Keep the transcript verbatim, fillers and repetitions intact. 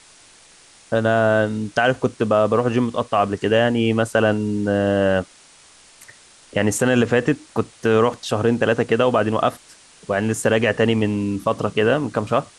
انا انت عارف كنت ب- بروح جيم متقطع قبل كده، يعني مثلا آه، يعني السنه اللي فاتت كنت رحت شهرين ثلاثه كده وبعدين وقفت، وبعدين لسه راجع تاني من فتره كده من كام شهر.